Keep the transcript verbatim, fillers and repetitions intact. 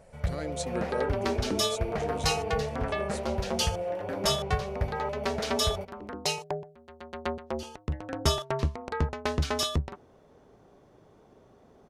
Times he regarded the Indian soldiers as